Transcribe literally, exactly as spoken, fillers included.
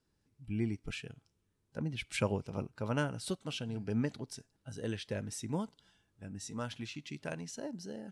בלי להתפשר. תמיד יש פשרות, אבל הכוונה לעשות מה שאני באמת רוצה. אז אלה שתי המשימות, והמשימה השלישית שאיתה אני אסיים, זה